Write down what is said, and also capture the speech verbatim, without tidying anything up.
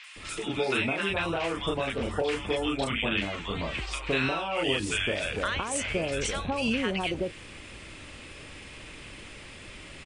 It was over ninety-nine dollars per month and a Ford for only one hundred twenty-nine dollars per month. So now what do you say? I say, tell me how to get...